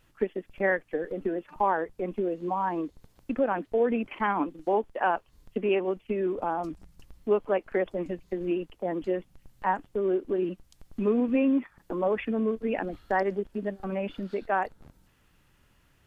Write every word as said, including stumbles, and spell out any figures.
Chris's character, into his heart, into his mind. He put on forty pounds, bulked up to be able to um, look like Chris in his physique, and just absolutely moving, emotional movie. I'm excited to see the nominations it got.